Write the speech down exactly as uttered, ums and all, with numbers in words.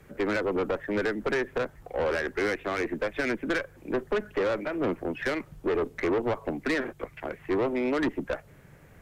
primera contratación de la empresa, o la primera llamada de licitación, etcétera, después te van dando en función de lo que vos vas cumpliendo. A ver, si vos no licitas